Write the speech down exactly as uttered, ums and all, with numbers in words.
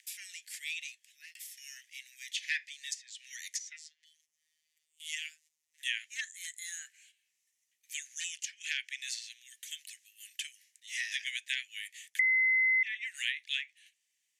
definitely create a platform in which happiness is more accessible. Yeah, yeah, or, or, or the road to happiness is a more comfortable one too. Yeah. Think of it that way. Yeah, you're right. Like,